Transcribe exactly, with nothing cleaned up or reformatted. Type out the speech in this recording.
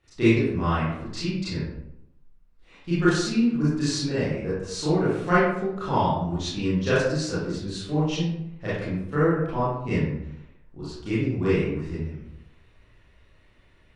state of mind fatigued him. He perceived with dismay that the sort of frightful calm which the injustice of his misfortune had conferred upon him was giving way within him.